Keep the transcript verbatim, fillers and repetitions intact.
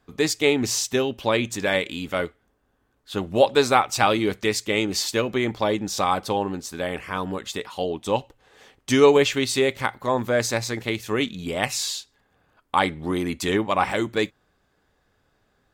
This game is still played today at EVO. So what does that tell you if this game is still being played in side tournaments today and how much it holds up? Do I wish we see a Capcom versus S N K three? Yes, I really do, but I hope they